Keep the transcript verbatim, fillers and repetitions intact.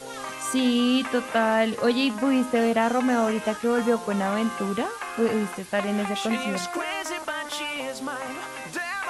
Sí, total. Oye, ¿y pudiste ver a Romeo ahorita que volvió con Aventura? ¿Pudiste estar en ese concierto?